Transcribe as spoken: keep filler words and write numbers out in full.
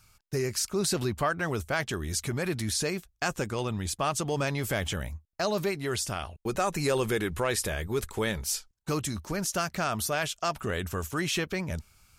They exclusively partner with factories committed to safe, ethical, and responsible manufacturing. Elevate your style without the elevated price tag with Quince. Go to quince.com slash upgrade for free shipping and